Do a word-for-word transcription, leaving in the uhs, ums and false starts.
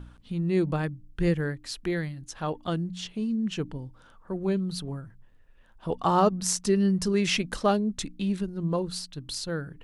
He knew by bitter experience how unchangeable her whims were, how obstinately she clung to even the most absurd.